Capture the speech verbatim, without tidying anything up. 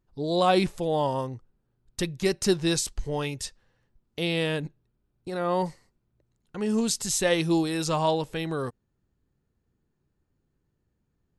lifelong to get to this point. And, you know, I mean, who's to say who is a Hall of Famer?